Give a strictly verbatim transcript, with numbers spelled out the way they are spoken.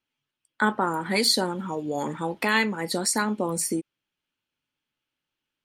亞爸喺上喉皇后街買左三磅豉